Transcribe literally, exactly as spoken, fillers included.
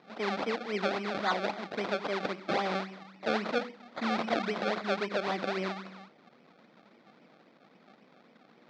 उनसे एरिया में ज़्यादा अच्छे से चल सकता है, उनसे चीज़ का बिजनेस लेके करना चाहिए।